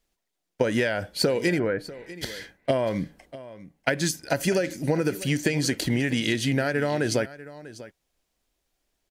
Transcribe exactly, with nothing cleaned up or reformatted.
but yeah. So anyway, so anyway, um, um, I just I feel like one of the few things the community is united on is like